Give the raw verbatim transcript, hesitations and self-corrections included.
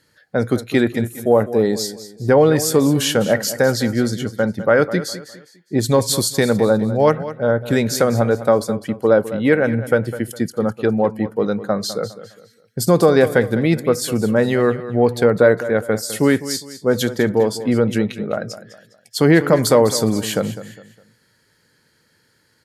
and could kill it in four days. The only solution, extensive usage of antibiotics, is not sustainable anymore, uh, killing seven hundred thousand people every year, and in twenty fifty it's going to kill more people than cancer. It's not only affect the meat, but through the manure, water, directly affects fruits, vegetables, even drinking lines. So here comes our solution.